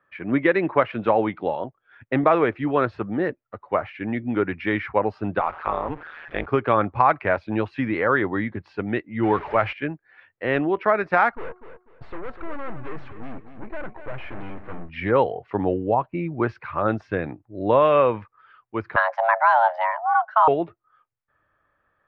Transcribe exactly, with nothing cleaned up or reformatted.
We get in questions all week long. And by the way, if you want to submit a question, you can go to jay schwedelson dot com and click on podcasts, and you'll see the area where you could submit your question, and we'll try to tackle it. So what's going on this week? We got a question from Jill from Milwaukee, Wisconsin. Love Wisconsin. My brother lives there. A little cold.